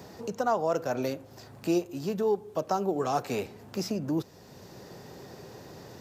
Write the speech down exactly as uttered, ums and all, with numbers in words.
इतना गौर कर लें कि ये जो पतंग उड़ा के किसी दूसरे